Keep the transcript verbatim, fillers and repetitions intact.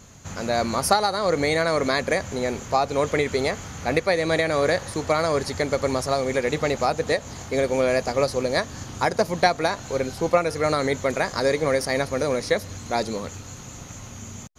அந்த மசாலா தான் ஒரு மெயினான ஒரு மேட்ரு. நீங்கள் பார்த்து நோட் பண்ணியிருப்பீங்க. கண்டிப்பாக இதே மாதிரியான ஒரு சூப்பரான ஒரு சிக்கன் பெப்பர் மசாலா உங்கள் வீட்டில் ரெடி பண்ணி பார்த்துட்டு எங்களுக்கு உங்களுடைய தகவலை சொல்லுங்கள். அடுத்த ஃபுட் ஆப்பில் ஒரு சூப்பரான ரெசிபியாக நான் மீட் பண்ணுறேன். அது வரைக்கும் என்னுடைய சைன் ஆஃப் பண்ணுறது உங்கள் ஷெஃப் ராஜ்மோகன்.